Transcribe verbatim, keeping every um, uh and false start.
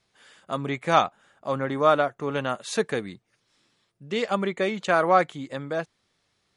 امریکا او نړیواله ټولنه څه کوي؟ دې امریکایي چارواکي